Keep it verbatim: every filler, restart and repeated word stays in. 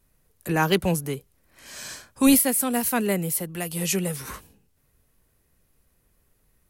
La réponse D. Oui, ça sent la fin de l'année, cette blague, je l'avoue.